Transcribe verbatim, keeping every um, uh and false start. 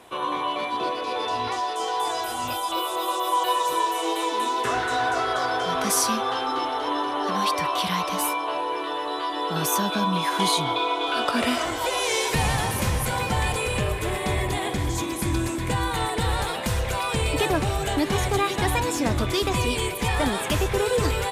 私、あの人嫌いです。浅上夫人。流れ。けど昔から人探しは得意だし、きっと見つけてくれるよ。